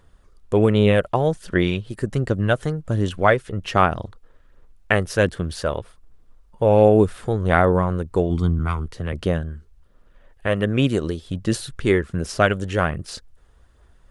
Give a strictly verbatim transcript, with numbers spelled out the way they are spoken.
But when he had all three, he could think of nothing but his wife and child, and said to himself, "Oh, if only I were on the Golden Mountain again." And immediately he disappeared from the sight of the giants.